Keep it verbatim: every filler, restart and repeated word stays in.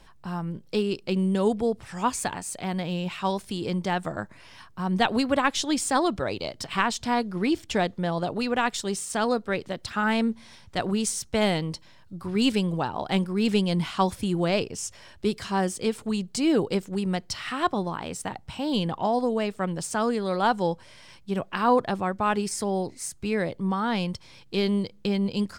um, a, a noble process and a healthy endeavor, um, that we would actually celebrate it. Hashtag grief treadmill, that we would actually celebrate the time that we spend grieving well and grieving in healthy ways. Because if we do, if we metabolize that pain all the way from the cellular level, you know, out of our body, soul, spirit, mind, in in